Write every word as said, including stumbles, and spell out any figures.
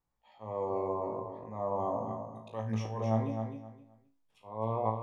ف- فأنا كنت رايح مشوار يعني، ف